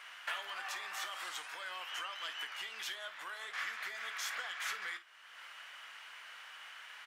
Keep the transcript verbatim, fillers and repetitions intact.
Now when a team suffers a playoff drought like the Kings have, Greg, you can expect some...